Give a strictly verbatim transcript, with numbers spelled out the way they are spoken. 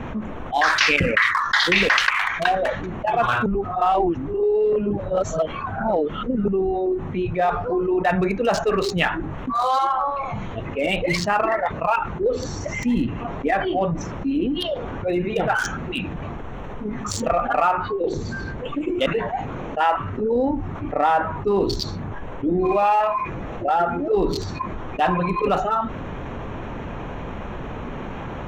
Oke, dulu eh, ibarat sepuluh tahun dulu oh, dulu tiga puluh dan begitulah seterusnya. Oke, okay. Isyarat ratus ya konsti kita nih ratus. Jadi satu ratus, dua ratus dan begitulah sampai